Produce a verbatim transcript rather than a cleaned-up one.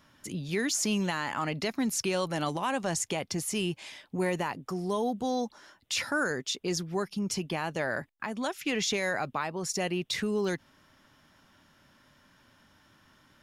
You're seeing that on a different scale than a lot of us get to see, where that global church is working together. I'd love for you to share a Bible study tool or